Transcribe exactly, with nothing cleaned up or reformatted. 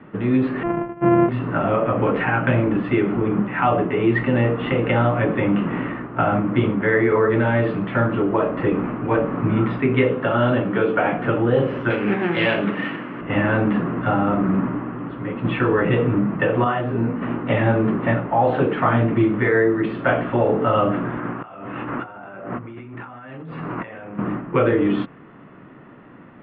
Reviews uh, of what's happening to see if we how the day's going to shake out. I think um, being very organized in terms of what to what needs to get done and goes back to lists and mm-hmm. and and um, making sure we're hitting deadlines and and and also trying to be very respectful of, of uh, meeting times and whether you